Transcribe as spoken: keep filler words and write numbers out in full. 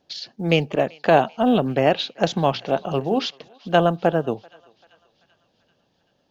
mentre que en l'anvers es mostra el bust de l'emperador.